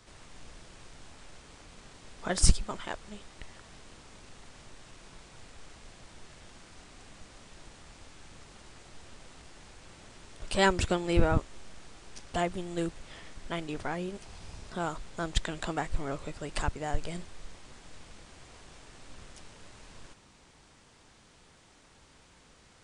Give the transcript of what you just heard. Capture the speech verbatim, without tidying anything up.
Why does it keep on happening? Okay, I'm just gonna leave out diving loop ninety right. Oh, I'm just gonna come back and real quickly copy that again.